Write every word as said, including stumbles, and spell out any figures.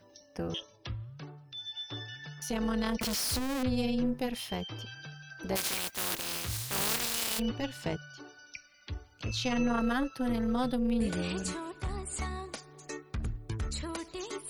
Siamo nati soli e imperfetti, da genitori soli e imperfetti, che ci hanno amato nel modo migliore.